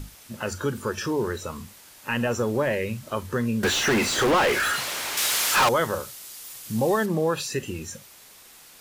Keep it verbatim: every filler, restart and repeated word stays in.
as good for tourism and as a way of bringing the streets to life. However, more and more cities